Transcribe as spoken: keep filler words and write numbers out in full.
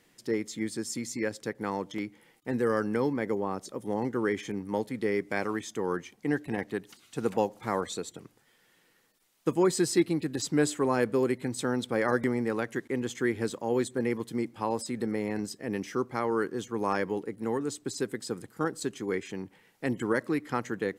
States uses C C S technology, and there are no megawatts of long-duration, multi-day battery storage interconnected to the bulk power system. The voice is seeking to dismiss reliability concerns by arguing the electric industry has always been able to meet policy demands and ensure power is reliable, ignore the specifics of the current situation, and directly contradict